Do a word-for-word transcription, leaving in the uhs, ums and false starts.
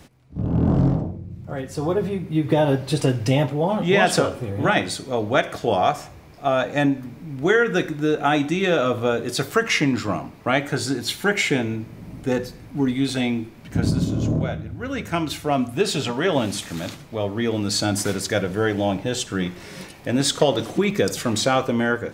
All right, so what if you, you've got a, just a damp wash yeah, so, here? Yeah, right, so a wet cloth. Uh, and where the, the idea of, a, it's a friction drum, right? Because it's friction that we're using because this is wet. It really comes from, this is a real instrument. Well, real in the sense that it's got a very long history. And this is called a cuica. It's from South America.